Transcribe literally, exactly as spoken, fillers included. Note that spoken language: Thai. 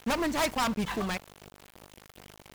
แล้วมันใช่ความผิดกูไหม